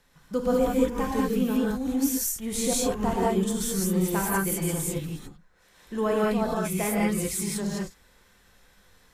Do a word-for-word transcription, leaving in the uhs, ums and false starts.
Dopo aver portato il vino a Naturius, riuscì a portarlo giù sulle stanze della servitù. Lo aiutò a distendersi su